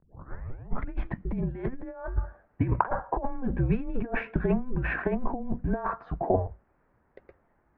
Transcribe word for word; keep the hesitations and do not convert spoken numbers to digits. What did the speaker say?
Pflicht den Ländern, dem Abkommen mit weniger strengen Beschränkungen nachzukommen.